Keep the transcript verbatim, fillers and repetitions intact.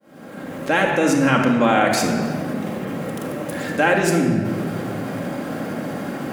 That doesn't happen by accident. That isn't